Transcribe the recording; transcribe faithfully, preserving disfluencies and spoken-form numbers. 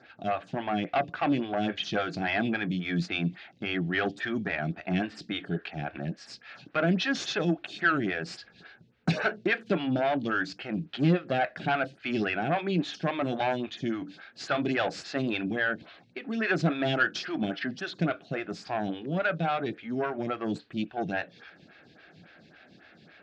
Uh, for my upcoming live shows, I am going to be using a real tube amp and speaker cabinets, but I'm just so curious if the modelers can give that kind of feeling. I don't mean strumming along to somebody else singing where it really doesn't matter too much. You're just going to play the song. What about if you are one of those people that